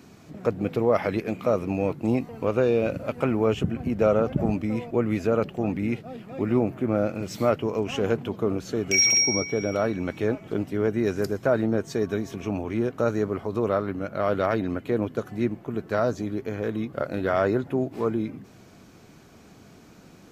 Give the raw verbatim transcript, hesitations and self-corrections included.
قدمت رواحها لإنقاذ المواطنين، وهذا أقل واجب الإدارة تقوم به والوزارة تقوم به. واليوم كما سمعتوا أو شاهدتوا كون السيد رئيس الحكومة كان على عين المكان، فهمتي، وهذه زاد تعليمات السيد رئيس الجمهورية قاضية بالحضور على عين المكان وتقديم كل التعازي لأهالي لعائلته ول